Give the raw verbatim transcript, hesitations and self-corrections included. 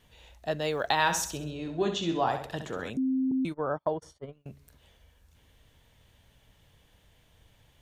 and they were asking you, would you like a drink? You were hosting